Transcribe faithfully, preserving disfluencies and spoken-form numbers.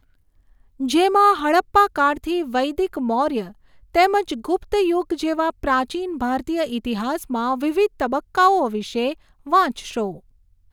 જેમાં હડપ્પા કાળથી વૈદિક મૌર્ય તેમજ ગુપ્ત યુગ જેવા પ્રાચીન ભારતીય ઇતિહાસમાં વિવિધ તબક્કાઓ વિશે વાંચશો.